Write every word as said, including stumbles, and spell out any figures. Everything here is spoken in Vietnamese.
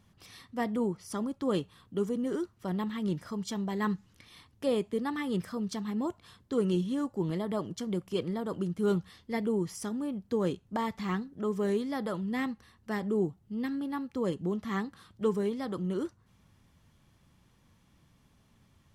và đủ sáu mươi tuổi đối với nữ vào năm hai nghìn không trăm ba mươi lăm. Kể từ năm hai nghìn không trăm hai mươi mốt, tuổi nghỉ hưu của người lao động trong điều kiện lao động bình thường là đủ sáu mươi tuổi ba tháng đối với lao động nam và đủ năm mươi lăm tuổi bốn tháng đối với lao động nữ.